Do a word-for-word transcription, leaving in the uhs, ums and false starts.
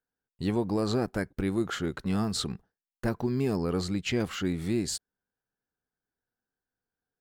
Его глаза, так привыкшие к нюансам, так умело различавшие весь